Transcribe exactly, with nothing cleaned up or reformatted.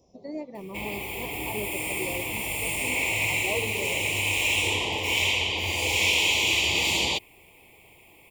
Este diagrama muestra a las localidades más próximas a Bowling Green.